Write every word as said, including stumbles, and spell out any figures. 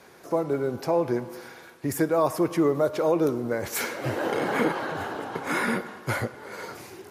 Responded and told him. He said, oh, I thought you were much older than that.